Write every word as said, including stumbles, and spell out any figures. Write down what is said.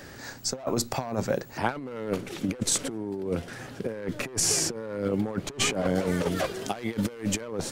So that was part of it. Hammer gets to uh, kiss uh, Morticia, and I get very jealous.